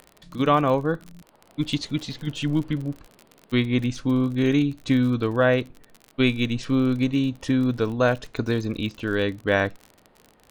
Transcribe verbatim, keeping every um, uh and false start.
Scoot on over. Scoochie, scoochie, scoochie, whoopie, whoop. Swiggity, swoogity to the right. Swiggity, swoogity to the left, because there's an Easter egg back